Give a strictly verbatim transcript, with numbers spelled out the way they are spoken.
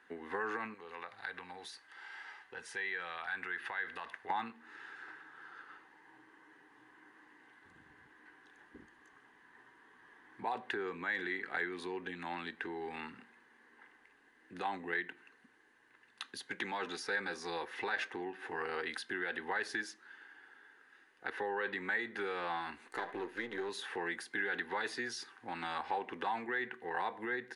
version, well, I don't know, let's say uh, Android five point one. But uh, mainly I use Odin only to um, downgrade. It's pretty much the same as a flash tool for uh, Xperia devices. I've already made a couple of videos for Xperia devices on uh, how to downgrade or upgrade